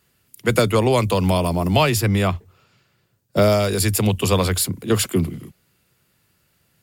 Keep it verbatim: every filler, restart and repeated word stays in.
vetäytyä luontoon maalaamaan maisemia. Ää, ja sitten se muuttui sellaiseksi joksikin